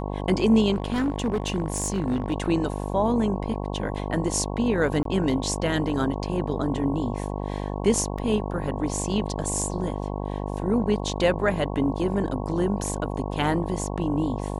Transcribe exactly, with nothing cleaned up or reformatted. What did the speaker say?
and in the encounter which ensued between the falling picture and the spear of an image standing on a table underneath, this paper had received a slit through which Deborah had been given a glimpse of the canvas beneath.